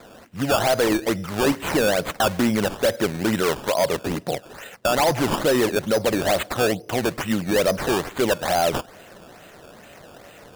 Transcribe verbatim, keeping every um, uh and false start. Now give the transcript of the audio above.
you will have a, a great chance at being an effective leader for other people. And I'll just say it if nobody has told, told it to you yet. I'm sure Philip has.